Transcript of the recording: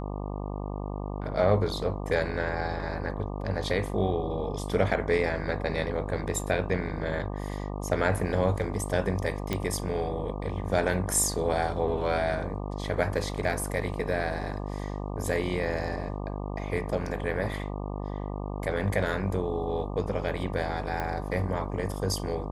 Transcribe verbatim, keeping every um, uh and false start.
اه بالظبط يعني انا انا كنت انا شايفه اسطوره حربيه عامه. يعني هو كان بيستخدم، سمعت ان هو كان بيستخدم تكتيك اسمه الفالانكس، وهو شبه تشكيل عسكري كده، زي حيطه من الرماح. كمان كان عنده قدره غريبه على فهم عقليه خصمه